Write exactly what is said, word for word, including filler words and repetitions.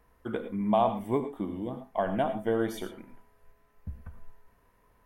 The word Mabvuku are not very certain.